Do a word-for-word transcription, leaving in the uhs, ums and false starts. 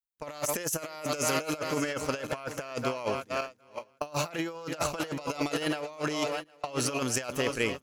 پراسته سره د زړه له کومې خدای پاک ته دعا وکړي او هر یو د خپلې بدعملۍ نه واوړي او ظلم زیاتی پرېږدي.